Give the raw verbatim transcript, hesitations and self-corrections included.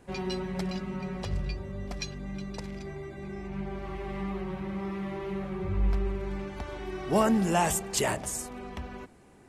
One last chance.